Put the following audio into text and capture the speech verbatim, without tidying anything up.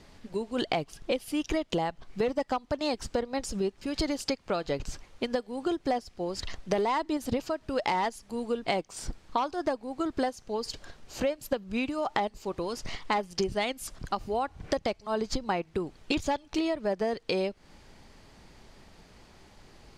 Google X, a secret lab where the company experiments with futuristic projects. In the Google Plus post, the lab is referred to as Google X. Although the Google Plus post frames the video and photos as designs of what the technology might do, it's unclear whether a